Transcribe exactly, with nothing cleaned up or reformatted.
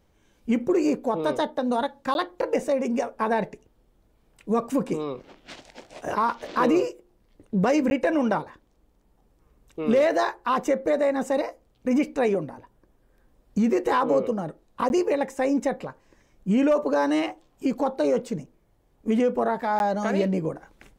ఇప్పుడు ఈ కొత్త చట్టం ద్వారా కలెక్టర్ డిసైడింగ్ అథారిటీ వక్ఫ్కి అది బై రిటర్న్ ఉండాలి, లేదా ఆ చెప్పేదైనా సరే రిజిస్టర్ అయ్యి ఉండాలి. ఇది తేబోతున్నారు. అది వీళ్ళకి సహించట్లా. ఈలోపుగానే ఈ కొత్తవి వచ్చినాయి, విజయపుర ఇవన్నీ కూడా.